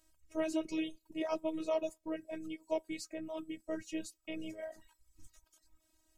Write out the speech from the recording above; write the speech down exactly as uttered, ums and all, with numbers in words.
Presently, the album is out of print and new copies cannot be purchased anywhere.